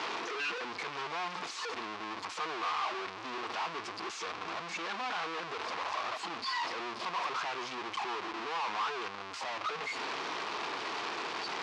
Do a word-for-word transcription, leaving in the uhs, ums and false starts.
الكمامات اللي بتصنع واللي متعددة الاستخدام هي عبارة عن عدة طبقات. الطبقة الخارجية بتكون نوع معين من الفاقد